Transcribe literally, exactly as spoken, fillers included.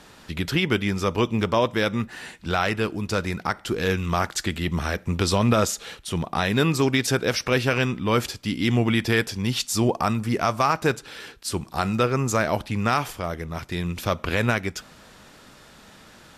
Die Getriebe, die in Saarbrücken gebaut werden, leide unter den aktuellen Marktgegebenheiten besonders. Zum einen, so die Z F-Sprecherin, läuft die E-Mobilität nicht so an wie erwartet. Zum anderen sei auch die Nachfrage nach den Verbrennergetrieben